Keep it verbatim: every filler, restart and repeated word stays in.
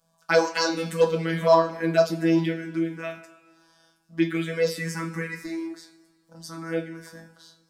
I will end and to open my heart, and that's a danger in doing that. Because you may see some pretty things and some ugly things.